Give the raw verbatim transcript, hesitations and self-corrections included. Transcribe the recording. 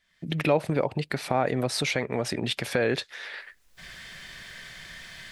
laufen wir auch nicht Gefahr, ihm was zu schenken, was ihm nicht gefällt.